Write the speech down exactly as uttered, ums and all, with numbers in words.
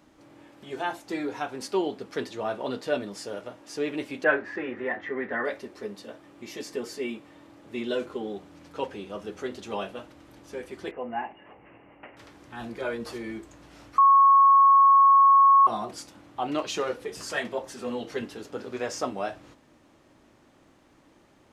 You have to have installed the printer driver on the terminal server, so even if you don't see the actual redirected printer, you should still see the local copy of the printer driver. So if you click on that and go into Advanced, I'm not sure if it's the same box as on all printers, but it'll be there somewhere.